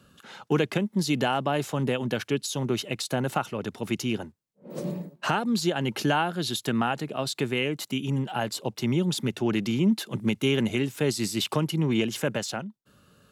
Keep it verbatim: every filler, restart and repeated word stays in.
Oder könnten Sie dabei von der Unterstützung durch externe Fachleute profitieren? Haben Sie eine klare Systematik ausgewählt, die Ihnen als Optimierungsmethode dient und mit deren Hilfe Sie sich kontinuierlich verbessern?